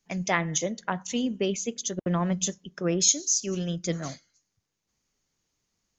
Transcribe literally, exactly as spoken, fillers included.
and tangent are three basic trigonometric equations you'll need to know.